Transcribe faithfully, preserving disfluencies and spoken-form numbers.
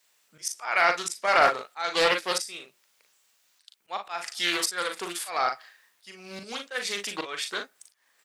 Disparado, disparado. Agora, tipo assim, uma parte que você já deve ter ouvido falar, que muita gente gosta,